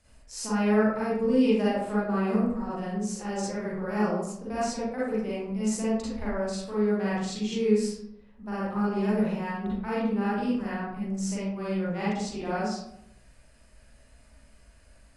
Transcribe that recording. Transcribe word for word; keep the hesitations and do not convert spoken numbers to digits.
Sire, I believe that from my own province, as everywhere else, the best of everything is sent to Paris for your Majesty's use. But on the other hand, I do not eat lamb in the same way your Majesty does.